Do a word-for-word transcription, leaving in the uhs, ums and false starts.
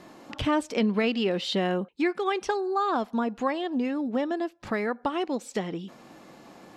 Podcast and radio show, you're going to love my brand new Women of Prayer Bible study.